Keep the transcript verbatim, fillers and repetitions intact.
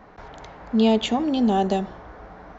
ни о чем не надо